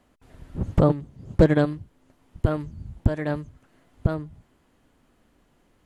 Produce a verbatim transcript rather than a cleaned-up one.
Bum, ba-da-dum, bum, ba-da-dum, bum.